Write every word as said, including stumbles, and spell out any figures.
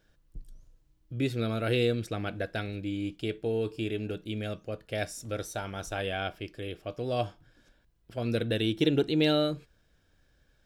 Bismillahirrahmanirrahim, selamat datang di Kepo Kirim.email podcast bersama saya Fikri Fatullah, founder dari Kirim.email.